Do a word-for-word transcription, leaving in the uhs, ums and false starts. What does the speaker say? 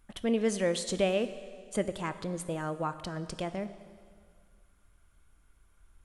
"Not many visitors today," said the captain as they all walked on together.